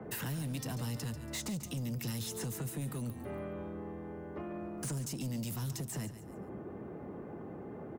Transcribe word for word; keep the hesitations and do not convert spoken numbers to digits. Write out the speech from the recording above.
Freie Mitarbeiter steht Ihnen gleich zur Verfügung. Sollte Ihnen die Wartezeit